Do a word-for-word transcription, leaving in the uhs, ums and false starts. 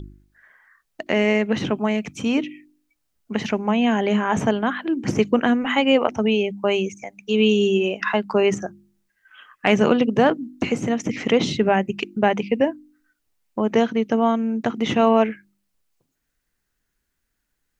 أه بشرب مية كتير. بشرب مية عليها عسل نحل، بس يكون اهم حاجة يبقى طبيعي كويس، يعني تجيبي حاجة كويسة. عايزة اقولك ده بتحسي نفسك فريش بعد ك... بعد كده. وتاخدي طبعا تاخدي شاور.